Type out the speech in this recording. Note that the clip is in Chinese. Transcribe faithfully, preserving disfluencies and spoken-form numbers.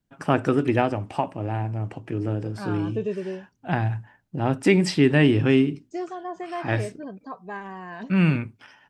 它都是比较这种 pop 啦，那种 popular 的，所啊，对以对对对，啊，然后近期呢也会基本上到现在它还是也是很 top 吧。嗯，